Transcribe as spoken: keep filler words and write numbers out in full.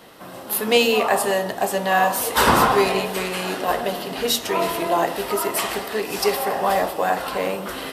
For me as a, as a nurse, it's really, really like making history, if you like, because it's a completely different way of working.